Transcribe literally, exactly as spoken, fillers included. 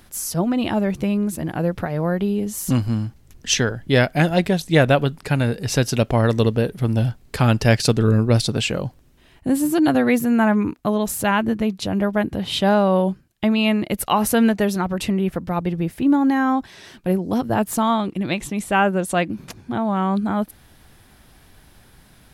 so many other things and other priorities. Mm-hmm. Sure. Yeah. And I guess, yeah, that would kind of sets it apart a little bit from the context of the rest of the show. This is another reason that I'm a little sad that they gender bent the show. I mean, it's awesome that there's an opportunity for Bobby to be female now, but I love that song, and it makes me sad that it's like, oh well, now